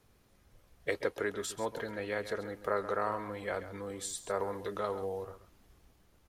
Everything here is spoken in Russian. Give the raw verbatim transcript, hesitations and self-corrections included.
Это предусмотрено ядерной программой одной из сторон Договора.